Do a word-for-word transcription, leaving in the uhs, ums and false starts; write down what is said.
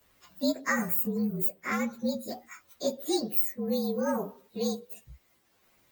With us news and media, it thinks we will read.